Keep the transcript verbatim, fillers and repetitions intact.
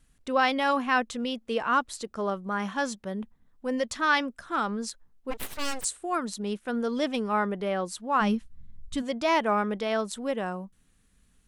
Do I know how to meet the obstacle of my husband when the time comes which transforms me from the living Armadale's wife to the dead Armadale's widow?